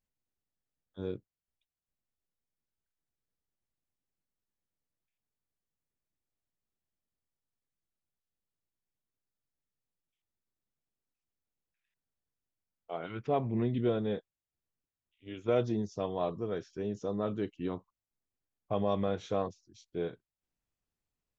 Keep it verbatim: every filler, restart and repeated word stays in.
Evet. Ha, evet abi, bunun gibi hani yüzlerce insan vardır ha, işte insanlar diyor ki yok, tamamen şans işte,